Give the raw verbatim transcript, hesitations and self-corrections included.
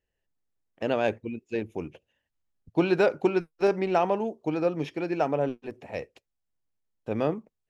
انا معاك، كل ده زي الفل. كل ده كل ده مين اللي عمله؟ كل ده المشكله دي اللي عملها الاتحاد. تمام.